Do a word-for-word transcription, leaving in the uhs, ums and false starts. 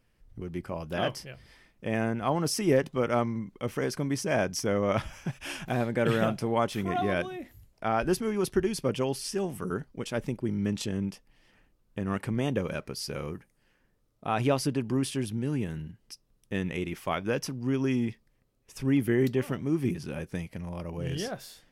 It would be called that. Oh, yeah. And I want to see it, but I'm afraid it's going to be sad, so uh, I haven't got around to watching it yet. Uh, this movie was produced by Joel Silver, which I think we mentioned in our Commando episode. Uh, he also did Brewster's Million in eighty-five. That's really three very different movies, I think, in a lot of ways. Yes.